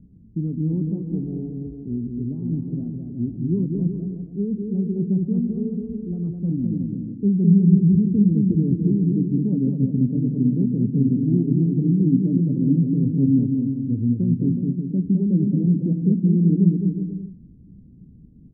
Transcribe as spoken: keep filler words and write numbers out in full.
sino que otra como eh, el antrax y otras, es la utilización de la mascarilla. En dos mil diecisiete, el Ministerio de Salud decretó alerta sanitaria por un brote de fiebre Q en un predio ubicado en la provincia de Osorno. Desde entonces, se activó la vigilancia epidemiológica